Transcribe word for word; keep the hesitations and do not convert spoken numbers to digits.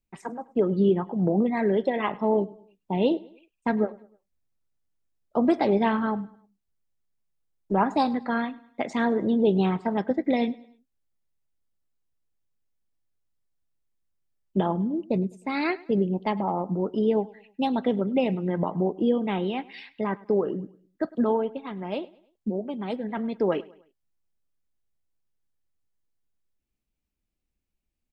xong nó kiểu gì nó cũng muốn lên A lưới trở lại thôi. Đấy, xong rồi ông biết tại vì sao không? Đoán xem thôi coi, tại sao tự nhiên về nhà xong là cứ thích lên. Đúng, chính xác, thì vì người ta bỏ bồ yêu. Nhưng mà cái vấn đề mà người bỏ bồ yêu này á là tuổi gấp đôi cái thằng đấy, bốn mươi mấy gần năm mươi tuổi.